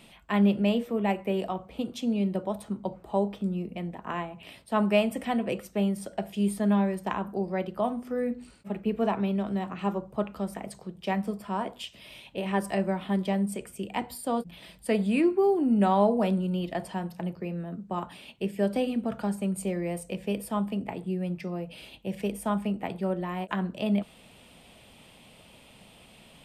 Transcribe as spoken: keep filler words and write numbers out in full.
and it may feel like they are pinching you in the bottom or poking you in the eye. So I'm going to kind of explain a few scenarios that I've already gone through. For the people that may not know, I have a podcast that is called Gentle Touch. It has over one hundred sixty episodes. So you will know when you need a terms and agreement. But if you're taking podcasting serious, if it's something that you enjoy, if it's something that you're like, I'm in it.